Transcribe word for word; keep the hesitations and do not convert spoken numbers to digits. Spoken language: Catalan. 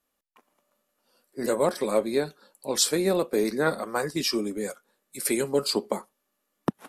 Llavors l'àvia els feia la paella amb all i julivert i feia un bon sopar.